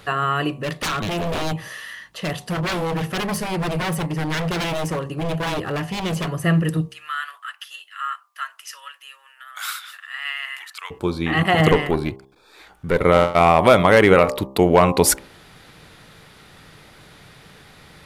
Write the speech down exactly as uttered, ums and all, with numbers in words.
la libertà, quindi certo, poi per fare questo tipo di cose bisogna anche avere i soldi, quindi poi alla fine siamo sempre tutti in mano a chi ha tanti soldi, Purtroppo sì, un... eh, purtroppo sì. Verrà, beh, magari verrà tutto quanto